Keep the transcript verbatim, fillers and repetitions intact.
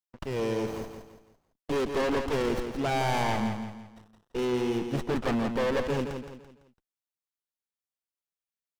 que, que todo lo que es la, eh, discúlpame, todo lo que es el